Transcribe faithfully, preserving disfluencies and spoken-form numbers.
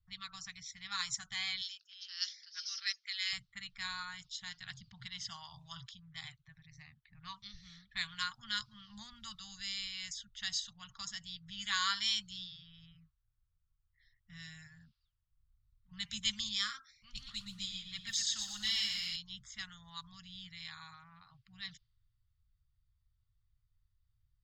prima cosa che se ne va, i satelliti, certo, la sì, sì. corrente elettrica, eccetera, tipo che ne so, Walking Dead per esempio, no? Mhm. Cioè una- una- un mondo dove è successo qualcosa di virale, di eh, un'epidemia e Mhm. quindi le persone iniziano a morire, a- oppure